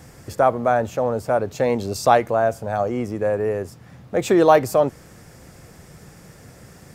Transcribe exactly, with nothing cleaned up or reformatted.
stopping by and showing us how to change the sight glass and how easy that is. Make sure you like us on